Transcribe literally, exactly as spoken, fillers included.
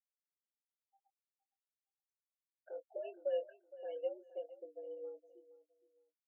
Какой бэк? Пойдем секси боевой.